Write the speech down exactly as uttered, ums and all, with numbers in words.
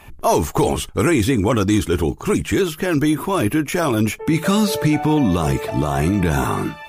Of course, raising one of these little creatures can be quite a challenge because people like lying down.